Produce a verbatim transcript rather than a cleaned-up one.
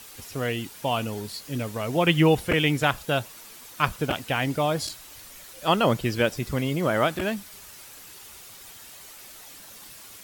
the three finals in a row. What are your feelings after after that game, guys? Oh, no one cares about T twenty anyway, right? Do they?